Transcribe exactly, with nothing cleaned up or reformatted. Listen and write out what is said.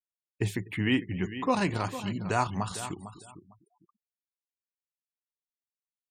effectuer une chorégraphie d'arts martiaux.